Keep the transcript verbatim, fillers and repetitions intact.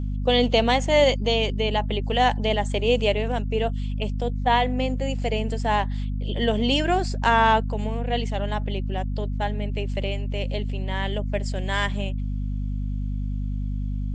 con el tema ese de, de, de la película, de la serie de Diario de Vampiro, es totalmente diferente. O sea, los libros a cómo realizaron la película, totalmente diferente. El final, los personajes.